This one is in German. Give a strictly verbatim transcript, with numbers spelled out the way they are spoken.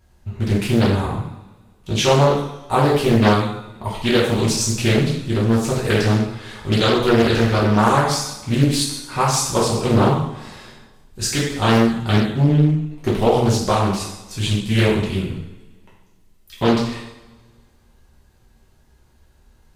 mit den Kindern haben. Denn schau mal, alle Kinder, auch jeder von uns ist ein Kind, jeder von uns hat Eltern. Und egal, ob du deine Eltern gerade magst, liebst, hasst, was auch immer, es gibt ein, ein ungebrochenes Band zwischen dir und ihnen. Und